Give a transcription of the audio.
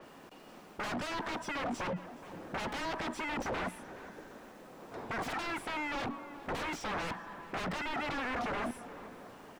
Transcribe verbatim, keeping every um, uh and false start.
中岡中地、中岡中地です。いちばん線の電車は中目黒行きです。